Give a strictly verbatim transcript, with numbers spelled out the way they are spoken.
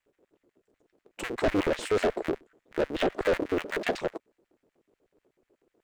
tout comme le sous-coup, comme Jacob peut être.